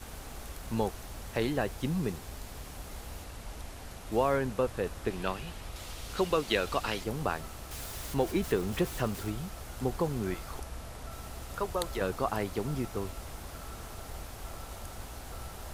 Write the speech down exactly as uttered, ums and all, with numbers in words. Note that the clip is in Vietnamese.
Một, hãy là chính mình. Warren Buffett từng nói, không bao giờ có ai giống bạn. Một ý tưởng rất thâm thúy, một con người. Không bao giờ có ai giống như tôi.